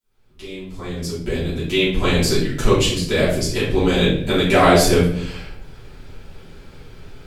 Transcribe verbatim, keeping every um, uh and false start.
game plans have been and the game plans that your coaching staff has implemented and the guys have